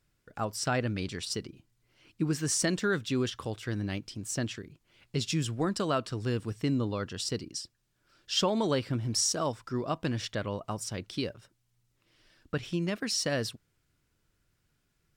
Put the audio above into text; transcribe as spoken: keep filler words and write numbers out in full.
outside a major city. It was the center of Jewish culture in the nineteenth century, as Jews weren't allowed to live within the larger cities. Sholem Aleichem himself grew up in a shtetl outside Kiev. But he never says